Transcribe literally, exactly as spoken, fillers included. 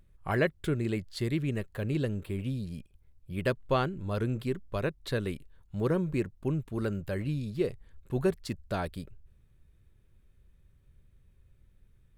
அளற்றுநிலைச் செறிவினக் கணிலங்கெழீஇ இடப்பான் மருங்கிற் பரற்றலை முரம்பிற் புன்புலந் தழீஇய புகற்சித்தாகிக்